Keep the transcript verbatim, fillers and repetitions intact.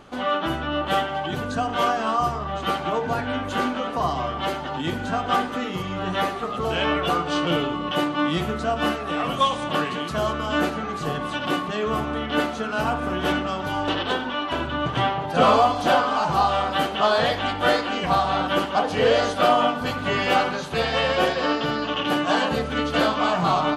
You can tell my arms go back into the farm. You can tell my feet hit the floor. You can tell my lips, you can tell my fingertips, they won't be reaching out for you no more. Don't tell my heart, my achy breaky heart, I just don't think you understand.